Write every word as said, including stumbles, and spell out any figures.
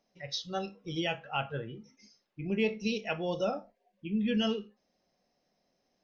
external iliac artery, immediately above the inguinal